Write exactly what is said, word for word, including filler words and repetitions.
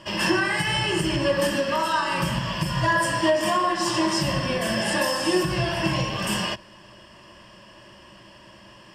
crazy with the divine. That's, there's no restriction here, so you feel free.